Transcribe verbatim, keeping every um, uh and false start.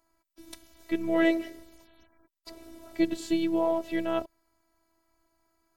Good morning. Good to see you all if you're not